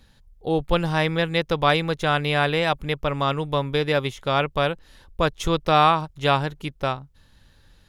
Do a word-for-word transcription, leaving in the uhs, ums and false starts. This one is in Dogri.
ओपेनहाइमर ने तबाही मचाने आह्‌ले अपने परमाणु बंबै दे अविश्कार पर पच्छोताऽ जाह्‌र कीता।